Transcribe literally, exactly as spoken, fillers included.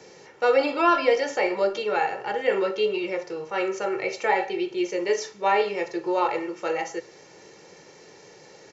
But when you grow up, you're just like working, right? Other than working, you have to find some extra activities, and that's why you have to go out and look for lessons.